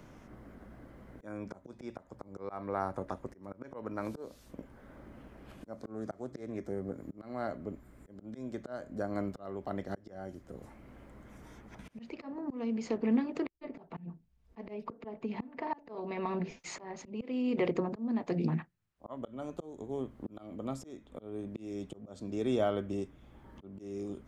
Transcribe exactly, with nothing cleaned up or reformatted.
yang takuti, takut tenggelam lah atau takut gimana. Tapi kalau benang tuh nggak perlu ditakutin gitu. Benang mah yang penting kita jangan terlalu panik aja gitu. Berarti kamu mulai bisa berenang itu dari kapan? Ada ikut pelatihan kah atau memang bisa sendiri dari teman-teman atau gimana? Oh, berenang itu aku benang benang sih lebih coba sendiri ya, lebih lebih